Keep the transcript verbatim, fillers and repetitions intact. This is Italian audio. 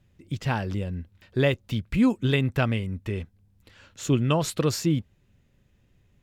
Italian, letti più lentamente sul nostro sito